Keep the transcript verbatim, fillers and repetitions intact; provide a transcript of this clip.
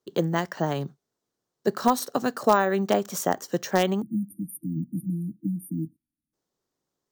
in their claim. The cost of acquiring datasets for training and testing is now increased.